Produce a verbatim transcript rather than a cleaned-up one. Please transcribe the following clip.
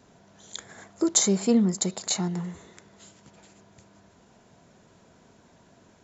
лучшие фильмы с джеки чаном